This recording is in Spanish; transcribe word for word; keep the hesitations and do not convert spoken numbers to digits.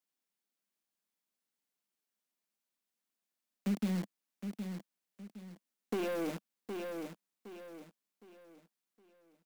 Sí, obvio. Sí, obvio. Sí, obvio. Sí, obvio. Sí, obvio.